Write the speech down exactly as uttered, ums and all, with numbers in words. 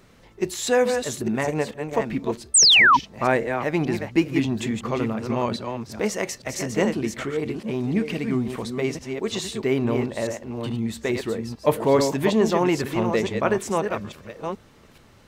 It serves as the magnet for people's attention. By uh, having this big vision to colonize Mars, SpaceX accidentally created a new category for space, which is today known as the New Space Race. Of course, the vision is only the foundation, but it's not everything.